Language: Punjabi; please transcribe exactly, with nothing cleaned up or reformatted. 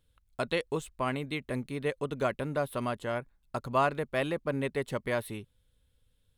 ਅਤੇ ਉਸ ਪਾਣੀ ਦੀ ਟੰਕੀ ਦੇ ਉਦਘਾਟਨ ਦਾ ਸਮਾਚਾਰ ਅਖਬਾਰ ਦੇ ਪਹਿਲੇ ਪੰਨੇ ਤੇ ਛਪਿਆ ਸੀ.